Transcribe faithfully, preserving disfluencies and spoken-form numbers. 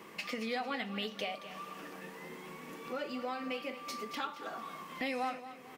Because you don't want to make it. What? You want to make it to the top, though? No, you want...